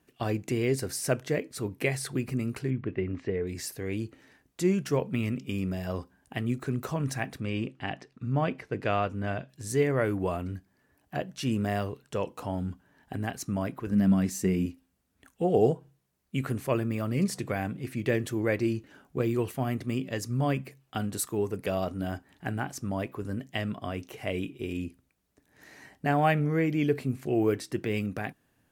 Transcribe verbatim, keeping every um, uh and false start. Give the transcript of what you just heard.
ideas of subjects or guests we can include within Series three, do drop me an email and you can contact me at mike the gardener zero one at gmail dot com, and that's Mike with an M I C. Or you can follow me on Instagram if you don't already, where you'll find me as Mike underscore the gardener, and that's Mike with an M I K E. Now I'm really looking forward to being back